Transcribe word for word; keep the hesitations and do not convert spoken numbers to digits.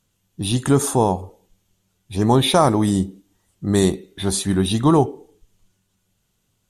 Gicle fort. J'ai mon châle, oui, mais je suis le gigolo.